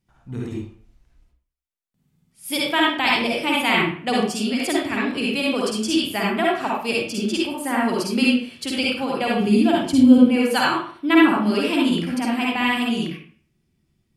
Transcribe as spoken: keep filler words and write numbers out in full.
đưa tin. Diễn văn tại lễ khai giảng, đồng chí Nguyễn Xuân Thắng, Ủy viên Bộ Chính trị, Giám đốc Học viện Chính trị Quốc gia Hồ Chí Minh, Chủ tịch Hội đồng Lý luận Trung ương nêu rõ, năm học mới hai nghìn không trăm hai mươi ba hai nghìn